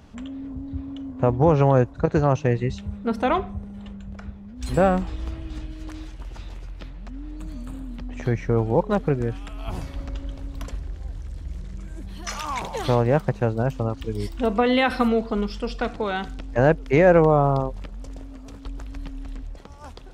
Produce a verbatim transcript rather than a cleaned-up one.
Да боже мой, как ты знал, что я здесь? На втором? Да. Ты что, еще в окна прыгаешь? Сказал я, хотя знаешь, что она прыгает. Да бляха-муха, ну что ж такое? Я на первом.